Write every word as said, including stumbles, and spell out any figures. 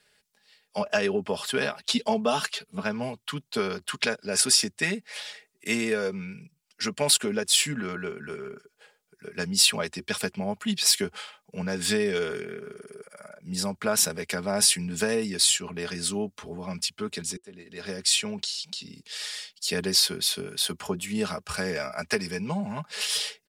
aéroportuaire qui embarque vraiment toute, toute la, la société. Et euh, je pense que là-dessus, le, le, le, la mission a été parfaitement remplie, parce qu'on avait euh, mis en place avec Havas une veille sur les réseaux pour voir un petit peu quelles étaient les, les réactions qui, qui, qui allaient se, se, se produire après un, un tel événement. Hein.